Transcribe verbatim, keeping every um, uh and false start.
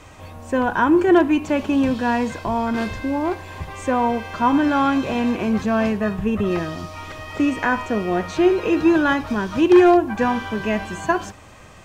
So I'm gonna be taking you guys on a tour, so come along and enjoy the video. Please, after watching, if you like my video, don't forget to subscribe.